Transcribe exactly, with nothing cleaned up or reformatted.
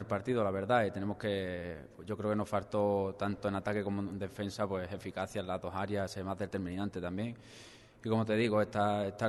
el partido, la verdad, y tenemos que, pues yo creo que nos faltó tanto en ataque como en defensa, pues eficacia en las dos áreas, ser más determinante también. Y como te digo, esta, esta